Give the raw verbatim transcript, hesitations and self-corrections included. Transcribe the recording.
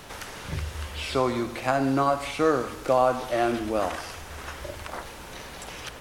So you cannot serve God and wealth.